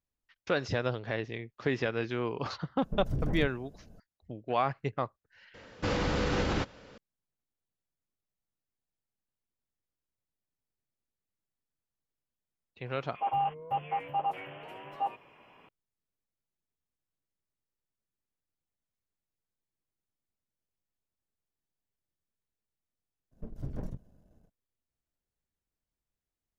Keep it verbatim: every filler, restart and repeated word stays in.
赚钱的很开心，亏钱的就面如苦苦瓜一样。停车场。